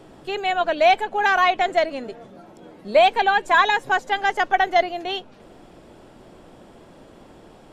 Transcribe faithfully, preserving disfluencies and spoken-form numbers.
కి మేము ఒక లేఖ కూడా రాయటం జరిగింది. లేఖలో చాలా స్పష్టంగా చెప్పడం జరిగింది.